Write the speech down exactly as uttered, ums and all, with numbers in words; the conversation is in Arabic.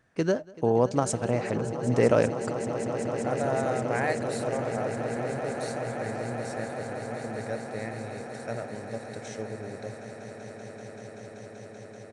كده واطلع سفرية حلوة. انت ايه رأيك؟ انا معاك الصراحه، عايزين نخرج الصراحه، عايزين نسافر. الواحد بجد يعني اتخنق من ضغط الشغل وضغط